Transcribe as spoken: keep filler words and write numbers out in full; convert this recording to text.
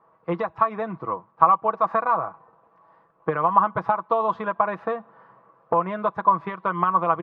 Ella está ahí dentro, está la puerta cerrada. Pero vamos a empezar todos, si le parece, poniendo este concierto en manos de la Virgen.